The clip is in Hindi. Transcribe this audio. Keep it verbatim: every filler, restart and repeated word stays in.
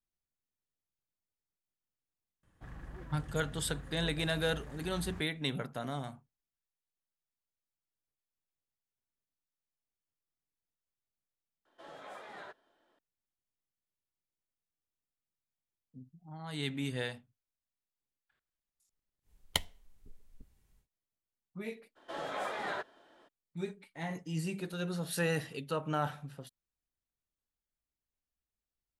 हाँ कर तो सकते हैं, लेकिन अगर लेकिन उनसे पेट नहीं भरता ना। हाँ ये भी है। क्विक क्विक एंड इजी के तो देखो सबसे, एक तो अपना